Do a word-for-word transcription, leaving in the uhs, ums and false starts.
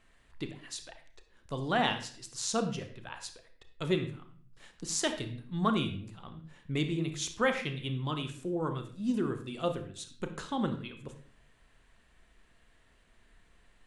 aspect. The last is the subjective aspect of income. The second, money income, may be an expression in money form of either of the others, but commonly of the